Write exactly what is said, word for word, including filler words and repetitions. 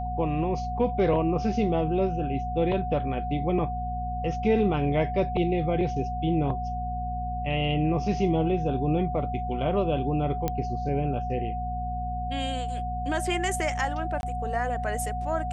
conozco, pero no sé si me hablas de la historia alternativa. Bueno, es que el mangaka tiene varios spin-offs. Eh, no sé si me hables de alguno en particular o de algún arco que sucede en la serie. Mm, más bien es de algo en particular, me parece, porque